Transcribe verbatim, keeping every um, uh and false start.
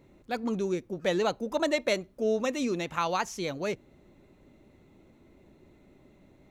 แล้วมึงดูกูเป็นหรือเปล่ากูก็ไม่ได้เป็นกูไม่ได้อยู่ในภาวะเสี่ยงเว้ย